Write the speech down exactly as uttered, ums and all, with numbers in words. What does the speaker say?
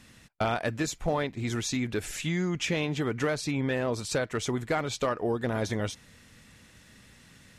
Uh, at this point, he's received a few change of address emails, et cetera, so we've got to start organizing our...